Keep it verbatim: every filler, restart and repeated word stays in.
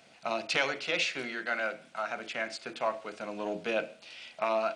uh, Taylor Kish, who you're going to uh, have a chance to talk with in a little bit. Uh,